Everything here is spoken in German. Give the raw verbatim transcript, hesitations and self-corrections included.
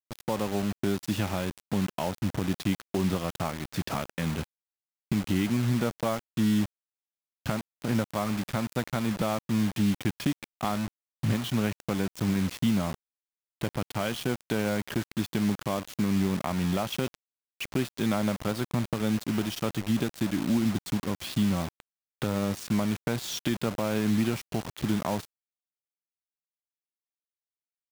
Herausforderungen für Sicherheit und Außenpolitik unserer Tage. Zitat Ende. Hingegen hinterfragt die, kan- hinterfragen die Kanzlerkandidaten die Kritik an Menschenrechtsverletzungen in China. Der Parteichef der Christlich-Demokratischen Union, Armin Laschet, spricht in einer Pressekonferenz über die Strategie der C D U in Bezug auf China. Das Manifest steht dabei im Widerspruch zu den Aussagen